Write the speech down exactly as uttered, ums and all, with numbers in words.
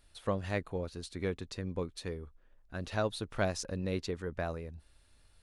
from headquarters to go to Timbuktu and help suppress a native rebellion.